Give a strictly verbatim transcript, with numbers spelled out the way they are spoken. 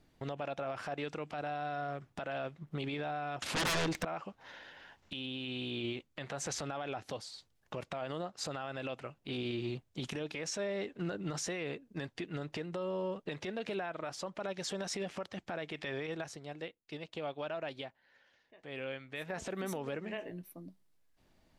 uno para trabajar y otro para, para mi vida fuera del trabajo. Y entonces sonaba en las dos. Cortaba en uno, sonaba en el otro. Y, y creo que ese, no, no sé, no, enti- no entiendo. Entiendo que la razón para que suene así de fuerte es para que te dé la señal de tienes que evacuar ahora ya. Pero en vez de hacerme moverme, en el fondo.